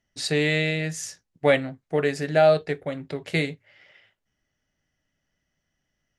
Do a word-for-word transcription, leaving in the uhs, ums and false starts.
Entonces, bueno, por ese lado te cuento que